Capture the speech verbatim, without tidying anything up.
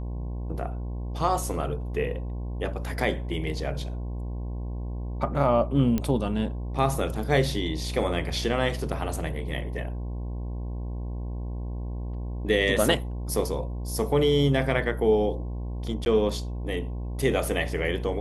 なんだ、パーソナルってやっぱ高いってイメージあるじゃん。あ、あ、うん、そうだね。パーソナル高いし、しかもなんか知らない人と話さなきゃいけないみたいな。で、そうだね。そ、そうそう。そこになかなかこう、緊張し、ね、手出せない人がいると思う。